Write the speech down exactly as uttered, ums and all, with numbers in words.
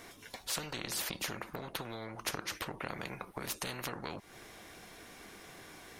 Sundays featured wall-to-wall church programming with Denver Will.